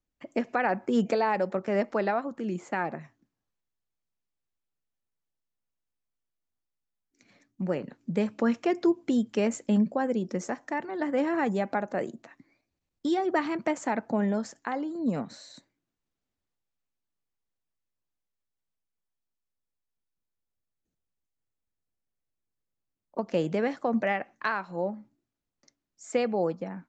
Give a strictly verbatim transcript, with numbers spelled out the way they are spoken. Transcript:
Es para ti, claro, porque después la vas a utilizar. Bueno, después que tú piques en cuadrito esas carnes, las dejas allí apartaditas. Y ahí vas a empezar con los aliños. Ok, debes comprar ajo, cebolla,